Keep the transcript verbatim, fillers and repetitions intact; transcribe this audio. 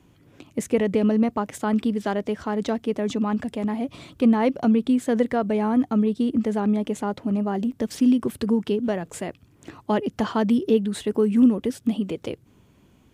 इसके रद्द-ए-अमल में पाकिस्तान की वज़ारत ख़ारिजा के तर्जुमान का कहना है कि नायब अमरीकी सदर का बयान अमरीकी इंतज़ामिया के साथ होने वाली तफसीली गुफ्तगू के बरअक्स है और इत्तेहादी एक दूसरे को यूँ नोटिस नहीं देते।